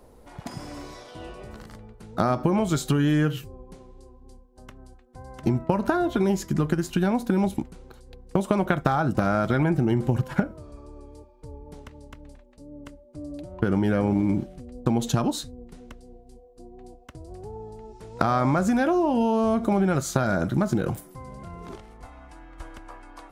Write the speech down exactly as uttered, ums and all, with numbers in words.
Ah, podemos destruir... ¿Importa, René? Es que lo que destruyamos tenemos... Estamos jugando carta alta, realmente no importa. Pero mira, un... ¿somos chavos? Ah, ¿más dinero o cómo viene al azar? Más dinero.